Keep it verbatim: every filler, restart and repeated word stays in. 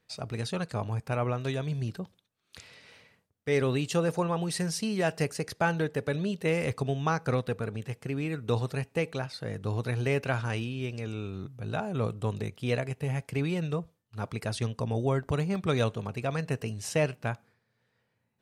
aplicaciones que vamos a estar hablando ya mismito. Pero dicho de forma muy sencilla, TextExpander te permite, es como un macro, te permite escribir dos o tres teclas, eh, dos o tres letras ahí en el, ¿verdad? Lo, donde quiera que estés escribiendo, una aplicación como Word, por ejemplo, y automáticamente te inserta